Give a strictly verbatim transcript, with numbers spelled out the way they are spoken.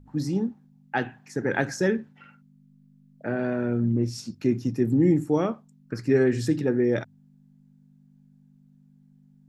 cousine qui s'appelle Axel, euh, mais qui, qui était venu une fois, parce que je sais qu'il avait